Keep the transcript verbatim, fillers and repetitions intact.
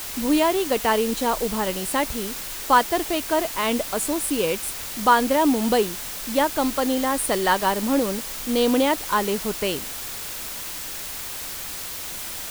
भुयारी गटारींच्या उभारणीसाठी Phatarphekar and associates, Bandra, Mumbai या कंपनीला सल्लागार म्हणून नेमण्यात आले होते.